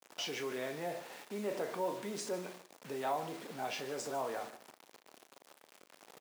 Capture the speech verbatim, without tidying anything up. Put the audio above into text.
naše življenje in je tako bistven dejavnik našega zdravja.